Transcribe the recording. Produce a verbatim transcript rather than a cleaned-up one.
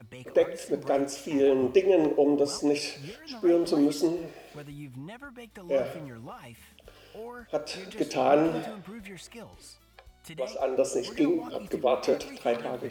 bedeckt mit ganz vielen Dingen, um das nicht spüren zu müssen. Er hat getan, was anders nicht ging, hat gewartet, drei Tage.